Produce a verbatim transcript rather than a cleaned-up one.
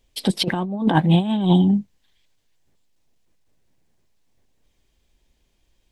ちょっと違うもんだね。